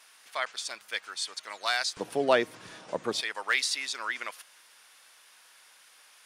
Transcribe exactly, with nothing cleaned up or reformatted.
five percent thicker, so it's going to last the full life, or per se, of a race season, or even a